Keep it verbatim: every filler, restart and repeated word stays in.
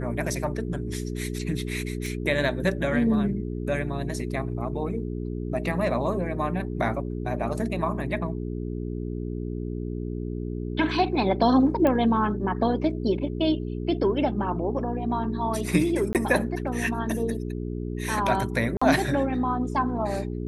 rồi nó sẽ không thích mình. Cho nên là mình thích Doraemon. Ừ. Doraemon nó sẽ cho mình bảo bối. Và trong mấy bảo bối Doraemon á, bà có bà, bà có thích cái món nào nhất không? Trước hết này là tôi không thích Doraemon, mà tôi thích chỉ thích cái cái tuổi đàn bà bổ của Doraemon thôi. Chứ ví dụ như mà ông thích Doraemon đi, Bà ờ, thực tiễn ông quá. thích Doraemon xong rồi